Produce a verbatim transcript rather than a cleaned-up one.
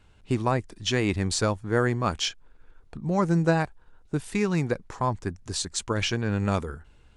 He liked Jade himself very much, but more than that, the feeling that prompted this expression in another